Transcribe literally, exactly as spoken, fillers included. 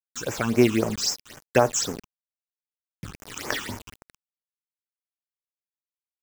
des Evangeliums dazu.